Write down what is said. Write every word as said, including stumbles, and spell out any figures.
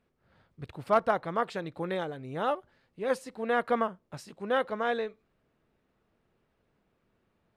בתקופת ההקמה, כשאני קונה על הנייר, יש סיכוני הקמה. הסיכוני הקמה האלה